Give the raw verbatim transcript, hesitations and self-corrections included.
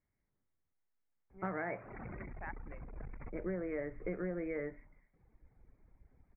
Yeah. All right. It's fascinating. It really is. It really is.